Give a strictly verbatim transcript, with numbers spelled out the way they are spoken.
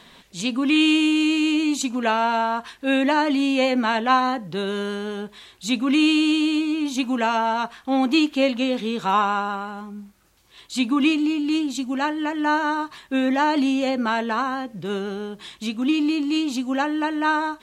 Gigouli, gigoula, Eulalie est malade. Gigouli, gigoula, on dit qu'elle guérira. Gigouli, lili, gigoula, la la, Eulalie est malade. Gigouli, lili, gigoula, la la.